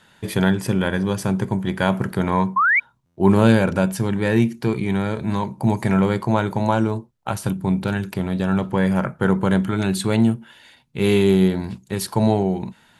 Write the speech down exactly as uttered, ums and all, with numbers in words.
adicción al celular es bastante complicada porque uno, uno de verdad se vuelve adicto y uno no, como que no lo ve como algo malo hasta el punto en el que uno ya no lo puede dejar. Pero por ejemplo en el sueño eh, es como